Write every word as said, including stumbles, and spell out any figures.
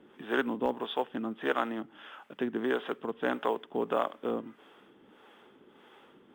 izredno dobro sofinancirani, teh devetdeset procentov, tako da